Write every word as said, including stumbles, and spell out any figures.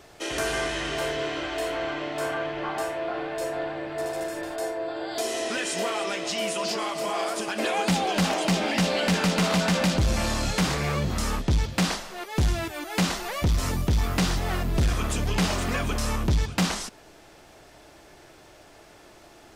Let's ride like G's on drive-by. I never took a loss, but make me not lie. Never took a loss, never.